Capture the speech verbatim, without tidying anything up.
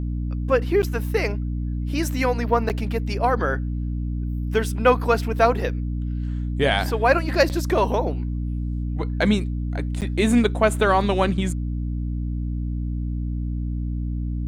But here's the thing. He's the only one that can get the armor. There's no quest without him. Yeah. So why don't you guys just go home? I mean, isn't the quest there on the one he's...